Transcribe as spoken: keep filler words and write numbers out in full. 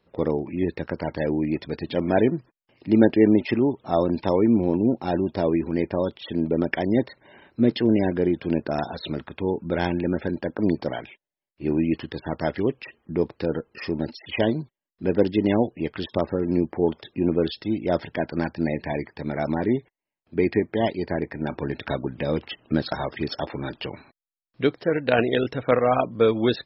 ኮረው የተከታታይ ውይይት በተጨማሪም ሊመጡ የሚችሉ አዎንታዊም ሆኑ አሉታዊ ሁኔታዎችን በመቃኘት መጪውን የሀገሪቱን ዕጣ አስመልክቶ ብርሃን ለመፈንጠቅም ይጥራል። የውይይቱ ተሳታፊዎች ዶክተር ሹመት ሲሻኝ በቨርጂኒያው የክሪስቶፈር ኒውፖርት ዩኒቨርሲቲ የአፍሪካ ጥናትና የታሪክ ተመራማሪ፣ በኢትዮጵያ የታሪክና ፖለቲካ ጉዳዮች መጽሐፍ የጻፉ ናቸው። ዶክተር ዳንኤል ተፈራ በዌስት